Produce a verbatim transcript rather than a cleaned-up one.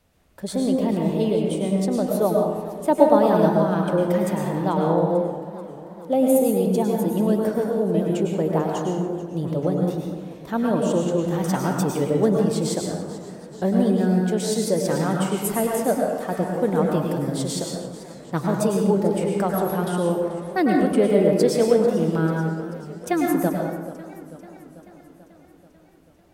可是你看你的黑眼圈这么重，再不保养的话就会看起来很老哦。类似于这样子，因为客户没有去回答出你的问题，他没有说出他想要解决的问题是什么，而你呢就试着想要去猜测他的困扰点可能是什么，然后进一步的去告诉他说，那你不觉得有这些问题吗？这样子的